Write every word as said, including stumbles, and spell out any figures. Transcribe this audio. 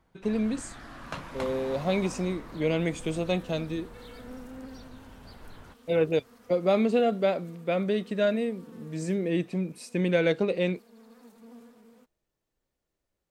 Üretelim biz. Ee, hangisini yönelmek istiyorsa zaten kendi... Evet, evet. Ben mesela ben, ben belki de hani bizim eğitim sistemiyle alakalı en